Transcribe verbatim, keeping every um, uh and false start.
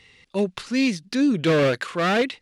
"Oh, please do," Dora cried.